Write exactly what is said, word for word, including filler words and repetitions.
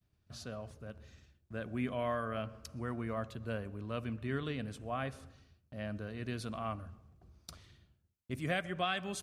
myself that that we are uh, where we are today. We love him dearly and his wife, and uh, it is an honor. If you have your Bibles,